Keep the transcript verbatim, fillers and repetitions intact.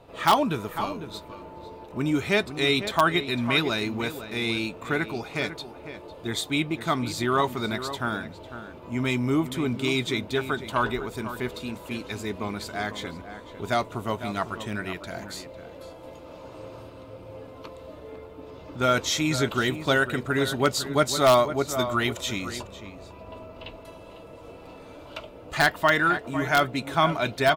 Hound of the Foes. When you hit a target in melee with a critical hit, their speed becomes zero for the next turn. You may move to engage a different target within fifteen feet as a bonus action, without provoking opportunity attacks. The cheese a grave cleric can produce. What's what's uh what's the grave cheese? Pack fighter, you have become adept